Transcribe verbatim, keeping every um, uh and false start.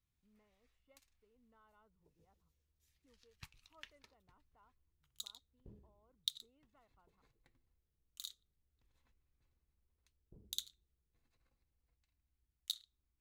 میں شیف سے ناراض ہو گیا تھا کیونکہ ہوٹل کا ناشتہ باسی اور بے ذائقہ تھا۔